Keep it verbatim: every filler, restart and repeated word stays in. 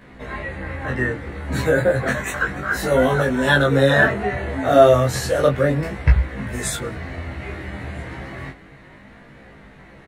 I did. So I'm an Atlanta man, uh, celebrating this one.